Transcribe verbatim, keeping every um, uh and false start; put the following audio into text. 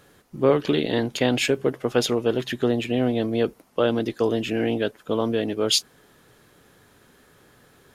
Berkeley, and Ken Shepard, Professor of Electrical Engineering and Biomedical Engineering at Columbia University.